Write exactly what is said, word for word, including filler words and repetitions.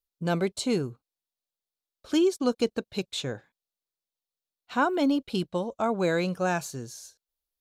Number two. Please look at the picture. How many people are wearing glasses?